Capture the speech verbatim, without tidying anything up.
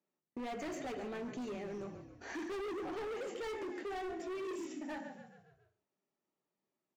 We are just like a monkey, I don't know. We always like to climb trees.